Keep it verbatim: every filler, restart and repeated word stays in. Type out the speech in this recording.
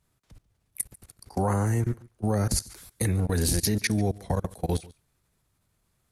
Grime, rust, and residual particles